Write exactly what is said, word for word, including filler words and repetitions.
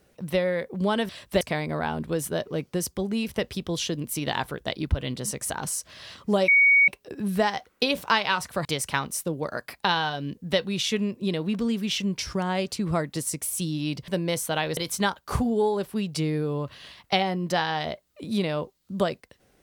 There, one of the carrying around was that like this belief that people shouldn't see the effort that you put into success. Like, that if I ask for discounts the work, um, that we shouldn't, you know, we believe we shouldn't try too hard to succeed. The myths that I was, it's not cool if we do. And, uh, you know, like